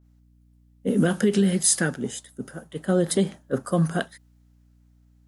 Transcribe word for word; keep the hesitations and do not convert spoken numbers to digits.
It rapidly established the practicality of compact